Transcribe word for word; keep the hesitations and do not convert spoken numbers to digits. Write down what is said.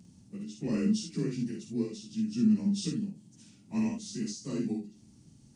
But it's why the situation gets worse as you zoom in on the signal. I like to see a stable